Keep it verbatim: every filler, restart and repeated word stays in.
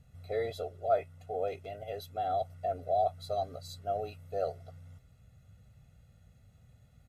carries a white toy in his mouth and walks on the snowy field.